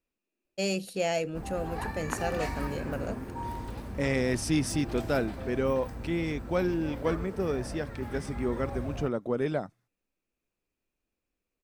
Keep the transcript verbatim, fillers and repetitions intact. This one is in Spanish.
Es que hay mucho, mucho pensarlo también, ¿verdad? Eh, sí, sí, total. Pero, ¿qué, cuál, cuál método decías que te hace equivocarte mucho la acuarela?